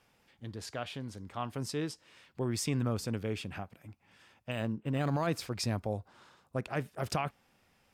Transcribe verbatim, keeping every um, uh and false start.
in discussions and conferences where we've seen the most innovation happening. And in animal rights, for example, like I've, I've talked